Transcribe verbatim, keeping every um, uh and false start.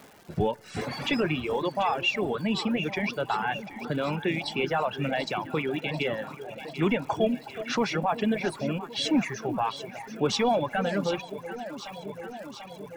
我，这个理由的话，是我内心的一个真实的答案。可能对于企业家老师们来讲，会有一点点，有点空。说实话，真的是从兴趣出发。我希望我干的任何。